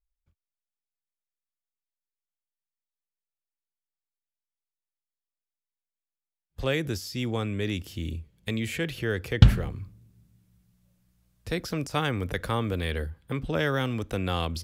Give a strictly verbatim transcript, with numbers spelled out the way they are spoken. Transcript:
Play the C one MIDI key, and you should hear a kick drum. Take some time with the combinator and play around with the knobs